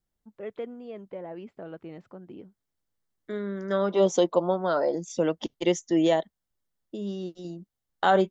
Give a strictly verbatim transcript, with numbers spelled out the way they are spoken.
pretendiente a la vista o lo tiene escondido. Mm, no, yo soy como Mabel, solo quiero estudiar. Y ahorita